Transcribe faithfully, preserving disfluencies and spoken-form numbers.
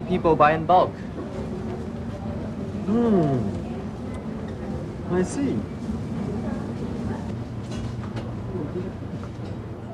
People buy in bulk. Hmm. I see.